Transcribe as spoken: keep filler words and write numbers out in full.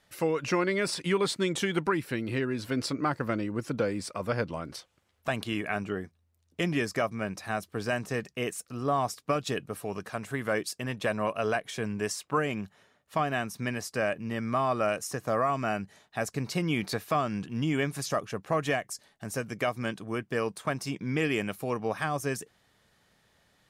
For joining us. You're listening to The Briefing. Here is Vincent McAvenny with the day's other headlines. Thank you, Andrew. India's government has presented its last budget before the country votes in a general election this spring. Finance Minister Nirmala Sitharaman has continued to fund new infrastructure projects and said the government would build twenty million affordable houses